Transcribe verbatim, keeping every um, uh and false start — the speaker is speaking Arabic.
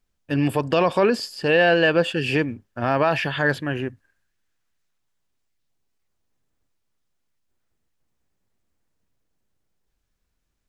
المفضلة خالص هي يا باشا الجيم، انا بعشق حاجة اسمها جيم.